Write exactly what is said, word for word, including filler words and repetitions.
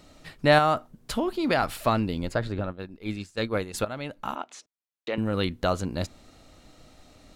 Now, talking about funding, it's actually kind of an easy segue, this one. I mean, arts generally doesn't necessarily